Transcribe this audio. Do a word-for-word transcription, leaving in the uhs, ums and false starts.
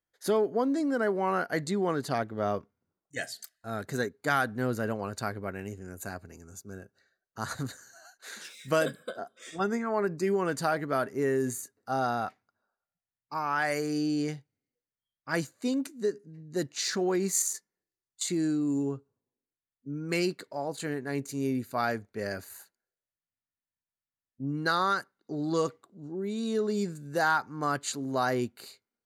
So one thing that I want to, I do want to talk about. Yes. Because uh, I, God knows I don't want to talk about anything that's happening in this minute. Um, but uh, one thing I want to do want to talk about is uh, I, I think that the choice to make alternate nineteen eighty-five Biff not look really that much like